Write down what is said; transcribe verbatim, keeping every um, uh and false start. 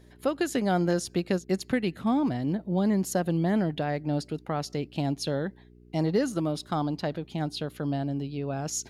Focusing on this because it's pretty common, one in seven men are diagnosed with prostate cancer, and it is the most common type of cancer for men in the U S.